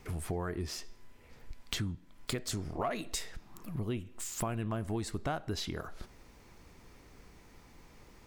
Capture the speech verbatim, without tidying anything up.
for is to get to write. I'm really finding my voice with that this year.